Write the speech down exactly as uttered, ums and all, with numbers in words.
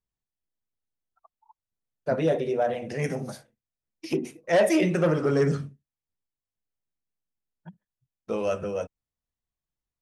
कभी अगली बार एंट्री नहीं दूंगा। ऐसी हिंट तो बिल्कुल नहीं दूं। दो बात दो बात।